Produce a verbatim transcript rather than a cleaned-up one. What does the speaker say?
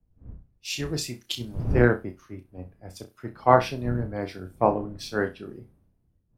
She received chemotherapy treatment as a precautionary measure following surgery.